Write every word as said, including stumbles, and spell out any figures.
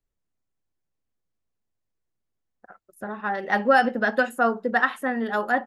بصراحة الأجواء بتبقى تحفة، وبتبقى أحسن الأوقات